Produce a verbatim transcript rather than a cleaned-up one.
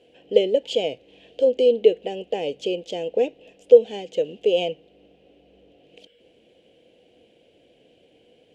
lên lớp trẻ. Thông tin được đăng tải trên trang web stoha chấm vn.